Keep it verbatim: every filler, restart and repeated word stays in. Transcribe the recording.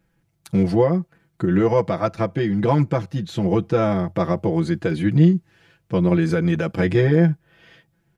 On voit que l'Europe a rattrapé une grande partie de son retard par rapport aux États-Unis pendant les années d'après-guerre